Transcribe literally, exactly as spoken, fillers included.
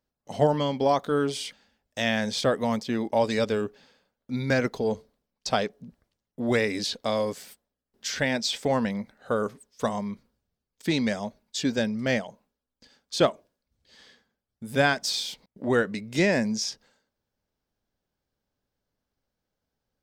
hormone blockers and start going through all the other medical type ways of transforming her from female to then male. So that's where it begins.